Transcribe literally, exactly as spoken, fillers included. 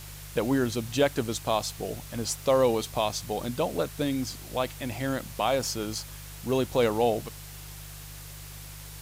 that we are as objective as possible and as thorough as possible, and don't let things like inherent biases really play a role.